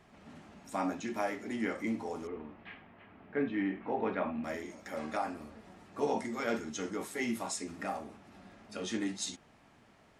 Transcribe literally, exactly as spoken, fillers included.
泛民主派嗰啲藥已經過咗咯，跟住嗰個就唔係強姦喎，嗰、嗰個結果有條罪叫非法性交，就算你自